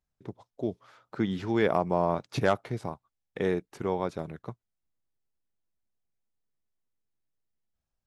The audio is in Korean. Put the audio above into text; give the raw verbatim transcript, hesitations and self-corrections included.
도 받고 그 이후에 아마 제약회사에 들어가지 않을까?